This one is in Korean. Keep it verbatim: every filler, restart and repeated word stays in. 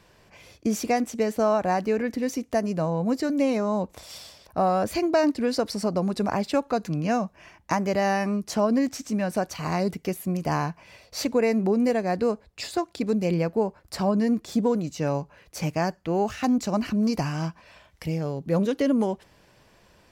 이 시간 집에서 라디오를 들을 수 있다니 너무 좋네요. 어, 생방 들을 수 없어서 너무 좀 아쉬웠거든요. 아내랑 전을 지지면서 잘 듣겠습니다. 시골엔 못 내려가도 추석 기분 내려고 전은 기본이죠. 제가 또 한 전 합니다. 그래요. 명절 때는 뭐